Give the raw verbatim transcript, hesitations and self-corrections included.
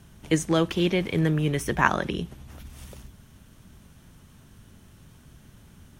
is located in the municipality.